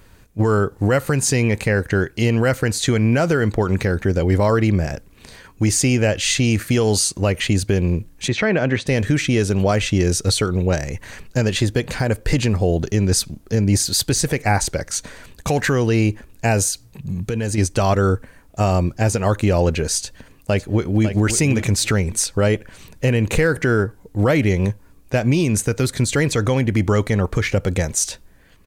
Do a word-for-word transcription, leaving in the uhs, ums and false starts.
we're referencing a character in reference to another important character that we've already met. We see that she feels like she's been she's trying to understand who she is and why she is a certain way, and that she's been kind of pigeonholed in this in these specific aspects culturally, as Benezia's daughter, um, as an archaeologist. Like we, we like, we're seeing the constraints, right? And in character writing, that means that those constraints are going to be broken or pushed up against.